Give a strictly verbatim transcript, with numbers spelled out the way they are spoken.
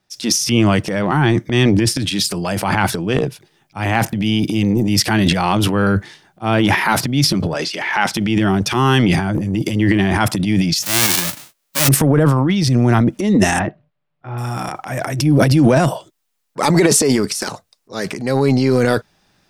It's just seeing like, all right, man, this is just the life I have to live. I have to be in these kind of jobs where uh, you have to be someplace. You have to be there on time. You have, and, the, and you're going to have to do these things. And for whatever reason, when I'm in that, uh, I, I do I do well. I'm going to say you excel. Like knowing you and our